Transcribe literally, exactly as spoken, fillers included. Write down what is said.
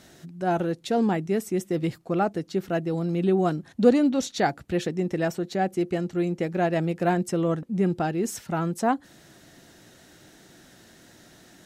dar cel mai des este vehiculată cifra de un milion. Dorin Dușceac, președintele Asociației pentru Integrarea Migranților din Paris, Franța,